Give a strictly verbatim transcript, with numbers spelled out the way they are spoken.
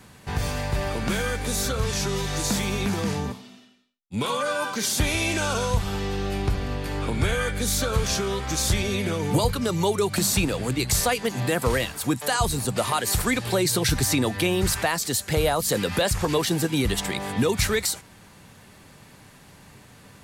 American Social Casino. Moto Casino. American Social Casino. Welcome to Moto Casino, where the excitement never ends, with thousands of the hottest free-to-play social casino games, fastest payouts, and the best promotions in the industry. No tricks,